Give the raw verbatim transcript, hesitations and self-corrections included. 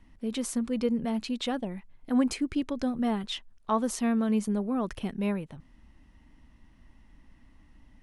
They just simply didn't match each other, and when two people don't match, all the ceremonies in the world can't marry them.